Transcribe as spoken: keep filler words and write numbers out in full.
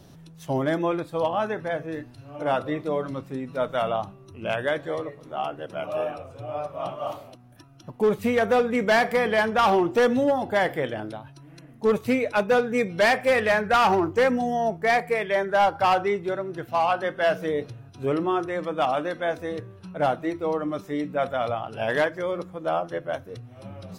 सोने मुल सवाह दे पैसे राती तोड़ मसीत दा ताला लै गए चोर खुदा दे पैसे। कुर्सी अदल दी बह के लैंदा हुण ते मूहों कह के लैंदा, कुर्सी अदल दी बह के लैंदा हुण ते मूहों कह के लैंदा। कादी जुर्म जफा दे पैसे जुल्मां दे वधा दे पैसे राती तोड़ मसीत दा ताला लै गए चोर खुदा दे पैसे।